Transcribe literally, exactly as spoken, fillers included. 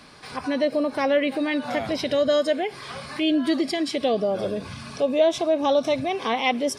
আপনাদের কোনো colour recommend থাকলে সেটাও দেওয়া যাবে, প্রিন্ট যদি চান সেটাও দেওয়া যাবে। তো ভিউয়ার সবাই ভালো থাকবেন। আর অ্যাড্রেস